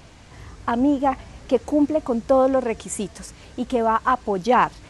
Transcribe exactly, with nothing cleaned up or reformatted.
amiga que cumple con todos los requisitos y que va a apoyar